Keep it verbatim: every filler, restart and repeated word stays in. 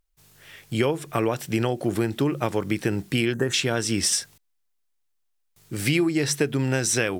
Iov a luat din nou cuvântul, a vorbit în pilde și a zis: Viu este Dumnezeu,